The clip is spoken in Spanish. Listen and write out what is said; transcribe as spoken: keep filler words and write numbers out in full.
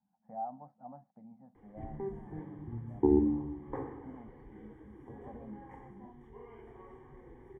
O sea, ambos, ambas experiencias te dan diferentes.